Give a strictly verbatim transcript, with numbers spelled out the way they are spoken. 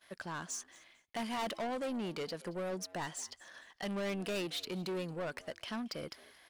a class that had all they needed of the world's best and were engaged in doing work that counted,